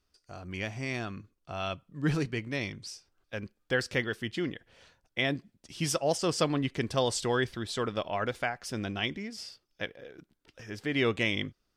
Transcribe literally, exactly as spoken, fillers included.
uh, Mia Hamm, uh, really big names. And there's Ken Griffey Junior And he's also someone you can tell a story through sort of the artifacts in the nineties. His video game